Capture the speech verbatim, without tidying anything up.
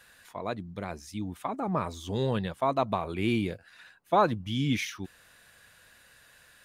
falar de Brasil, fala da Amazônia, fala da baleia, fala de bicho.